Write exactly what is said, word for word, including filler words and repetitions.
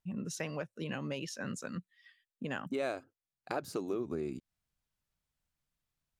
And the same with, you know, Masons and, you know. Yeah, absolutely.